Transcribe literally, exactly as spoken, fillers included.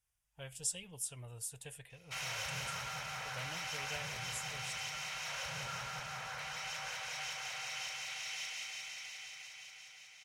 I have disabled some of the certificate authorities, but they're not grayed out on this list.